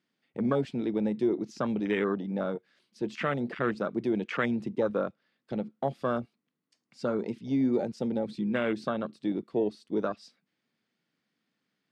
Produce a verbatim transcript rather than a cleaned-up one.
emotionally when they do it with somebody they already know. So to try and encourage that, we're doing a train together kind of offer. So if you and someone else you know sign up to do the course with us,